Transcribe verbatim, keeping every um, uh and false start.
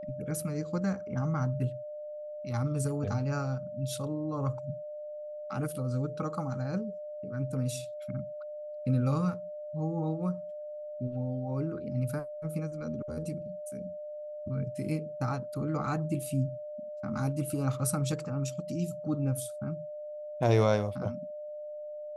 الرسمة دي خدها يا عم، عدلها يا عم، زود حلو. عليها إن شاء الله رقم. عارف لو زودت رقم على الأقل يبقى أنت ماشي، فاهم؟ لكن اللي هو هو هو وأقول له يعني، فاهم؟ في ناس بقى دلوقتي بت بت- إيه تع- تقول له عدل فيه، فاهم؟ عدل فيه، أنا خلاص أنا مش هكتب، أنا مش هحط إيدي في الكود نفسه، فاهم؟ ايوه ايوه فاهم.